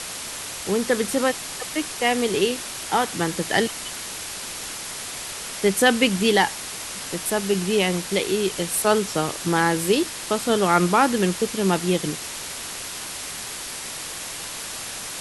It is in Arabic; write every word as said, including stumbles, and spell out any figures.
وانت بتسيبها تتسبك تعمل ايه؟ اه ما انت تقلب. تتسبك دي لا، تتسبك دي يعني تلاقي الصلصة مع الزيت فصلوا عن بعض من كتر ما بيغلوا.